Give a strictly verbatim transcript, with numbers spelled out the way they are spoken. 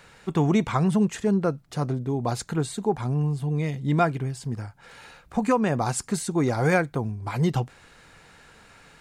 또 우리 방송 출연자들도 마스크를 쓰고 방송에 임하기로 했습니다. 폭염에 마스크 쓰고 야외 활동 많이 덥